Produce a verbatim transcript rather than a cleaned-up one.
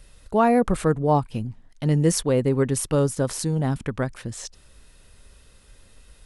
Squire preferred walking, and in this way they were disposed of soon after breakfast.